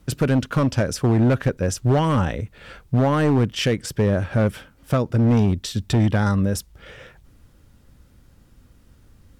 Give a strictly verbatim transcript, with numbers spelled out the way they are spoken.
Let's put into context before we look at this. Why? Why would Shakespeare have felt the need to do down this